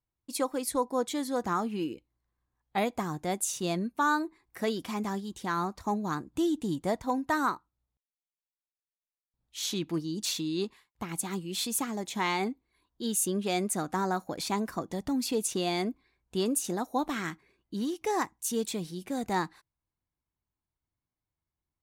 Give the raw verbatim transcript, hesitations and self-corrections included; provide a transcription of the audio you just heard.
就会错过这座岛屿。而岛的前方可以看到一条通往地底的通道。事不宜迟，大家于是下了船，一行人走到了火山口的洞穴前，点起了火把，一个接着一个的